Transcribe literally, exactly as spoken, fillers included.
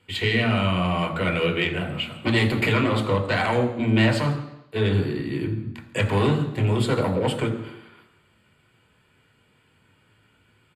til at gøre noget ved det. Altså. Men ja, du kender det også godt. Der er jo masser øh, af både det modsatte og vores køn.